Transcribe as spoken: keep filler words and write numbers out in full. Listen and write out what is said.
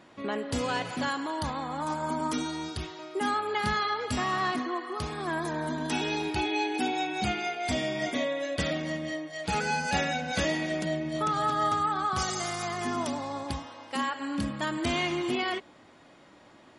มันปวดสมองน้องน้ำตาทุกวันพอแล้วกับตำแหน่งเมีย